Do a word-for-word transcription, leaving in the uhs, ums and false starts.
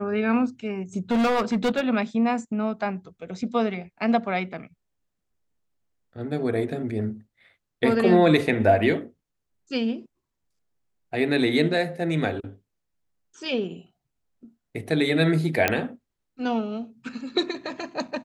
digamos que si tú lo, si tú te lo imaginas, no tanto, pero sí podría. Anda por ahí también. Anda por ahí también. Es Podría. como legendario. Sí, Hay una leyenda de este animal. sí. Esta leyenda es mexicana. No.